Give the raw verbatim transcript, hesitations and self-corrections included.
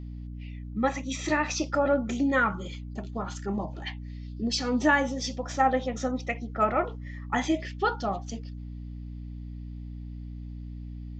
Ma taki strach się korol glinawy, ta płaska mopę. I musiałam zajrzeć się po ksadach, jak zrobić taki korol, ale jak po to, jak...